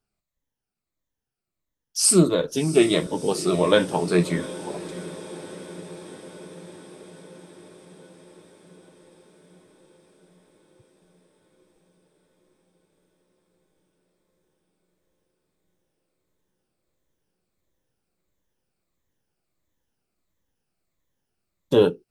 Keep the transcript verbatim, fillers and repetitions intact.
是的，经典也不过时，我认同这句。是